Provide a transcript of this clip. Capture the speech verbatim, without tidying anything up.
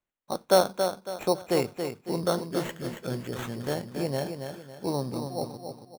Hatta çok değil, bundan üç gün öncesinde yine bulunduğum okul